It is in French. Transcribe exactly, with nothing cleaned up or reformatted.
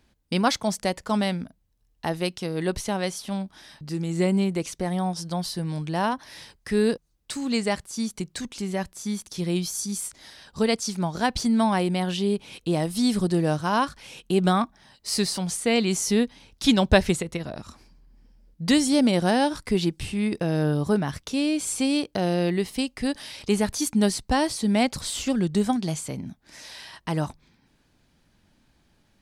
Mais moi, je constate quand même, avec l'observation de mes années d'expérience dans ce monde-là, que tous les artistes et toutes les artistes qui réussissent relativement rapidement à émerger et à vivre de leur art, eh ben, ce sont celles et ceux qui n'ont pas fait cette erreur. Deuxième erreur que j'ai pu euh, remarquer, c'est euh, le fait que les artistes n'osent pas se mettre sur le devant de la scène. Alors,